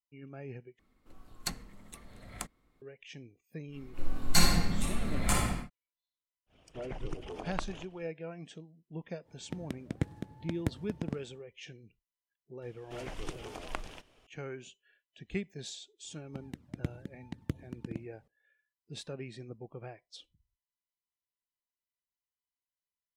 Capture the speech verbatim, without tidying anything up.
You may have direction themed the passage that we are going to look at this morning deals with the resurrection later on. So I chose to keep this sermon uh, and and the uh, the studies in the book of Acts.